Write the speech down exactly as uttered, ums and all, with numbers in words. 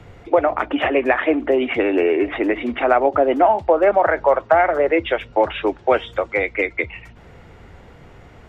Bueno, aquí sale la gente y se, le, se les hincha la boca de no podemos recortar derechos. Por supuesto que, que, que